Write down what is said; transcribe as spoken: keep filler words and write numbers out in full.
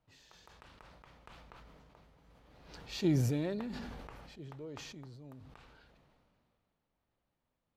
xn, x dois, x um.